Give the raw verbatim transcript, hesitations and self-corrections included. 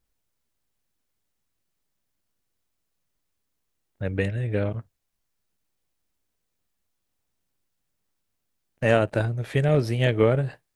É bem legal. É, ela tá no finalzinho agora.